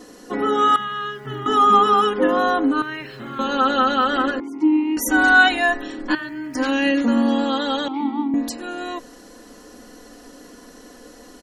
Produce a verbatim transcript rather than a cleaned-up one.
Lord, my heart's desire, and I long